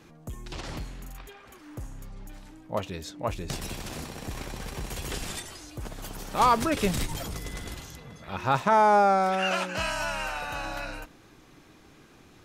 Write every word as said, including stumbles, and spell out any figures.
Watch this. Watch this. Ah, I'm bricking. Ah ha ha.